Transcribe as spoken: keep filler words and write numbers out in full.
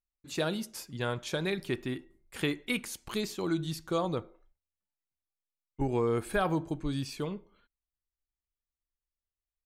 tier list, il y a un channel qui a été créé exprès sur le Discord pour euh, faire vos propositions.